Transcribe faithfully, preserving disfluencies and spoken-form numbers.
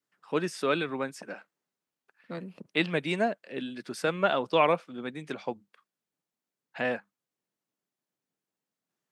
خدي السؤال الرومانسي ده. قُل لي. إيه المدينة اللي تسمى أو تُعرف بمدينة الحب؟ ها؟